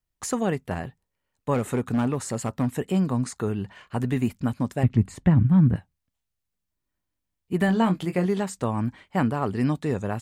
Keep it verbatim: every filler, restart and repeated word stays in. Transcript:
också varit där, bara för att kunna låtsas att de för en gångs skull hade bevittnat något verkligt spännande. I den lantliga lilla stan hände aldrig något överraskande.